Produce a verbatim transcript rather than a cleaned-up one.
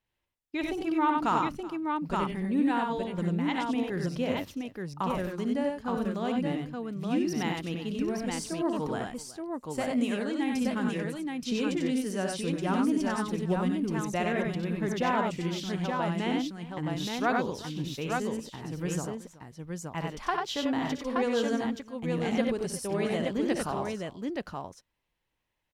You're, You're thinking rom-com. You're thinking rom-com. But in her new novel, The Matchmaker's Gift, author Linda Cohen-Leugman views matchmaking through a historical lens. Set in the early nineteen hundreds, she introduces us to a young and talented woman who is better at doing her job traditionally held by men and the struggles she faces as a result. At a touch of magical realism, and you end up with a story that Linda calls